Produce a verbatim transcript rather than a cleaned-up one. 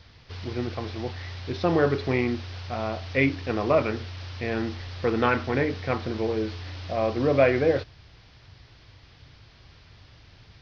within the compass interval is somewhere between uh, eight and eleven, and for the nine point eight, the compass interval is uh, the real value there.